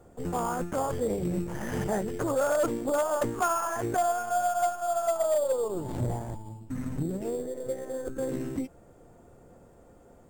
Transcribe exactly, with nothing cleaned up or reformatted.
my tummy and close up my nose and live and see.